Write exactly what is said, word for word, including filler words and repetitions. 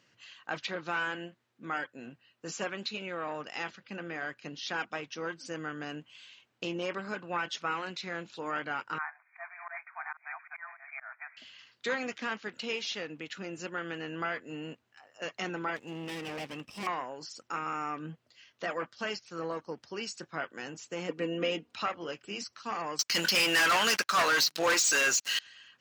of Trayvon Martin, the seventeen-year-old African-American shot by George Zimmerman, a neighborhood watch volunteer in Florida on February twenty-ninth. During the confrontation between Zimmerman and Martin uh, and the Martin nine eleven calls um, that were placed to the local police departments, they had been made public. These calls contained not only the callers' voices,